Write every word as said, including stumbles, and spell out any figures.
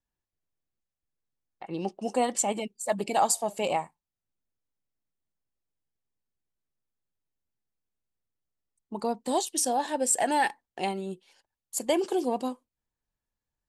يعني ممكن ممكن البس عادي، البس قبل كده اصفر فاقع. ما جربتهاش بصراحه، بس انا يعني صدقني ممكن اجربها.